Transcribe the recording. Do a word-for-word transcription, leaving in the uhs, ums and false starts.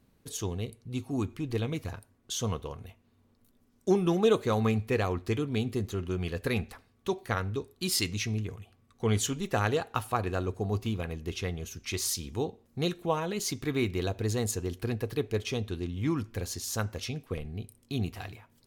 persone, di cui più della metà sono donne. Un numero che aumenterà ulteriormente entro il duemilatrenta, toccando i sedici milioni, con il Sud Italia a fare da locomotiva nel decennio successivo, nel quale si prevede la presenza del trentatré per cento degli ultra sessantacinquenni in Italia.